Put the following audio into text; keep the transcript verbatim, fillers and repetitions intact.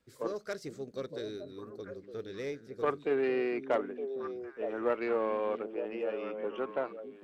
¿Fue Oscar si fue un corte de un conductor eléctrico? Corte de cables en el barrio Refinería y Coyota.